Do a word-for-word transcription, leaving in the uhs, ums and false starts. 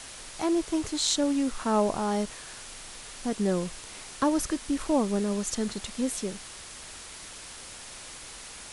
anything to show you how I... But no, I was good before when I was tempted to kiss you.